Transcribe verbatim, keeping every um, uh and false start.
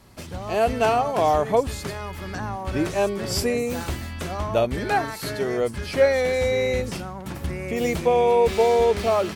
And now our host, the M C, the master of chains, Filippo Boltaggio.